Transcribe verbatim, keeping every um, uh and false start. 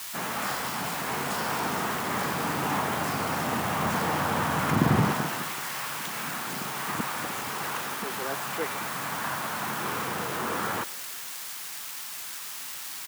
So that's tricky.